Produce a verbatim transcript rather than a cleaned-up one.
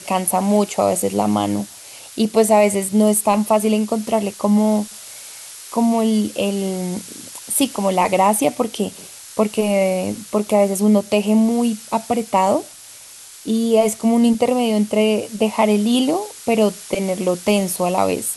cansa mucho a veces la mano y pues a veces no es tan fácil encontrarle como, como el, el, sí, como la gracia porque, porque, porque a veces uno teje muy apretado y es como un intermedio entre dejar el hilo pero tenerlo tenso a la vez.